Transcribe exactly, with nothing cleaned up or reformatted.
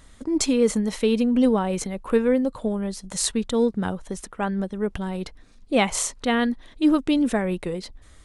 Sudden tears in the fading blue eyes and a quiver in the corners of the sweet old mouth as the grandmother replied, "Yes, Dan, you have been very good.